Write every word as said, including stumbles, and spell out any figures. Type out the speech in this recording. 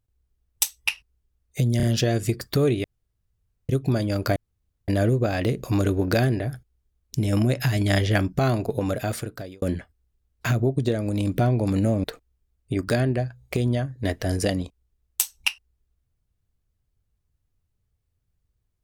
Enyanja ya Victoria erikumanywa nka Nalubaale omuri Buganda n'emwe aha nyanja mpango omuri Africa yoona ahabw'okugira ngu ni mpango munonga. Uganda, Kenya na Tanzania.